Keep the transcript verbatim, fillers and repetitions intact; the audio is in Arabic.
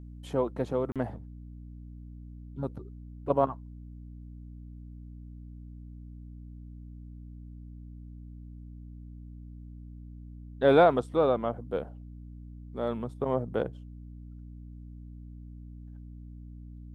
شو كشاورما. مط- طبعا. لا لا، مسلوقة لا ما بحبهاش. لا المسلوقة ما بحبهاش.